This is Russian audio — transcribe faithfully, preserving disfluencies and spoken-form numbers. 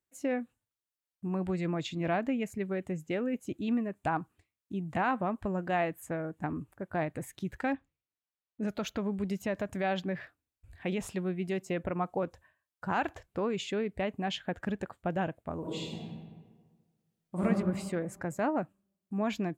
Мы будем очень рады, если вы это сделаете именно там. И да, вам полагается там какая-то скидка за то, что вы будете от отвяжных. А если вы введете промокод карт, то еще и пять наших открыток в подарок получите. Вроде бы все я сказала. Можно